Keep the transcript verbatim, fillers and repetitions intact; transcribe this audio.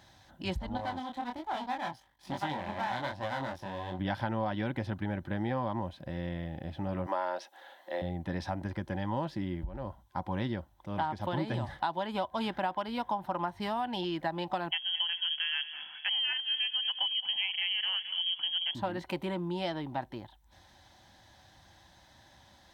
¿Y estáis notando mucho apetito? ¿Hay ganas? Sí, sí, hay ganas, hay ganas. El viaje a Nueva York, que es el primer premio, vamos, eh, es uno de los más eh, interesantes que tenemos y, bueno, a por ello, todos los que se apunten. A por ello, a por ello. Oye, pero a por ello con formación y también con el... Sobre es que tienen miedo a invertir.